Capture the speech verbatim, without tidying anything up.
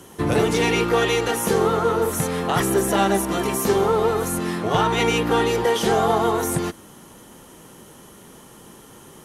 Îngerii colindă sus, astăzi s-a născut Iisus, oamenii colindă jos.